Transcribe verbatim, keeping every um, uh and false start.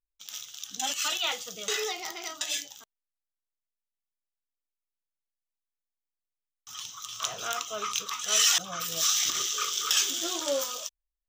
घर खड़ी आयल से दे चला कोई चुप कर हो गया दो